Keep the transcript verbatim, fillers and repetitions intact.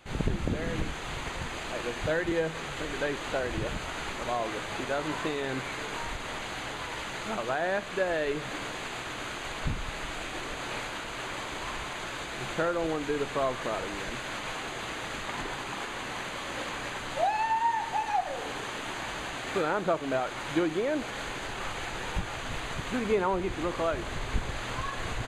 Like the thirtieth, I think today's thirtieth of August, two thousand ten. My last day. The Kurt don't want to do the frog trot again. That's what I'm talking about. Do it again? Do it again, I want to get you real close.